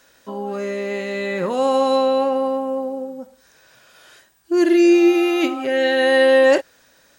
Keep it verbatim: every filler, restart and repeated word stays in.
Oe-o, rie